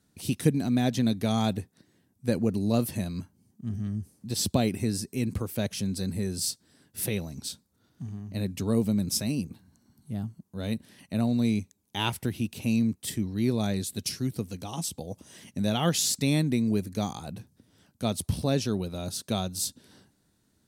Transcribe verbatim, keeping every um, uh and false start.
he couldn't imagine a God that would love him mm-hmm. despite his imperfections and his failings. Mm-hmm. And it drove him insane. Yeah. Right? And only after he came to realize the truth of the gospel and that our standing with God, God's pleasure with us, God's